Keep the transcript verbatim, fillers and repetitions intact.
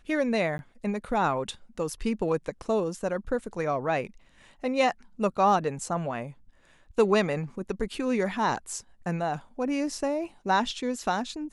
Here and there, in the crowd, those people with the clothes that are perfectly all right, and yet look odd in some way. The women with the peculiar hats, and the, what do you say, last year's fashions?